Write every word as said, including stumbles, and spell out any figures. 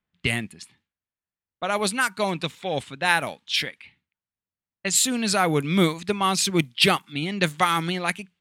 dentist. But I was not going to fall for that old trick. As soon as I would move, the monster would jump me and devour me like a